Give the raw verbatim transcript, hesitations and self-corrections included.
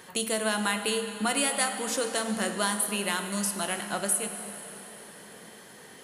ભક્તિ કરવા માટે મર્યાદા પુરુષોત્તમ ભગવાન શ્રી રામનું સ્મરણ અવશ્ય